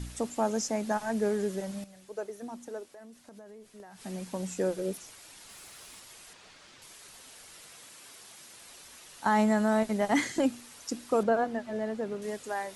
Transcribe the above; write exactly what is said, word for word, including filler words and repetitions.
Çok fazla şey daha görürüz eminim. Bu da bizim hatırladıklarımız kadarıyla hani konuşuyoruz. Aynen öyle. Küçük koda nelere sebebiyet verdi.